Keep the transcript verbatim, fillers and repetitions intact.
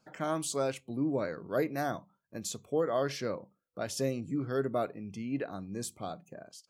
com slash Blue Wire right now and support our show by saying you heard about Indeed on this podcast.